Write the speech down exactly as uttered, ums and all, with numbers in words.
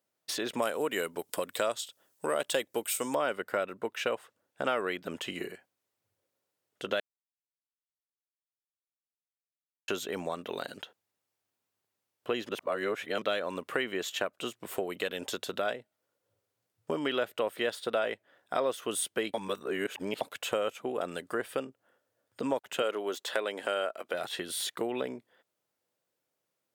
This is my audiobook podcast, where I take books from my overcrowded bookshelf and I read them to you. Today, in Wonderland. Please miss Baryoshi update on the previous chapters before we get into today. When we left off yesterday, Alice was speaking on the Mock Turtle and the Griffin. The Mock Turtle was telling her about his schooling.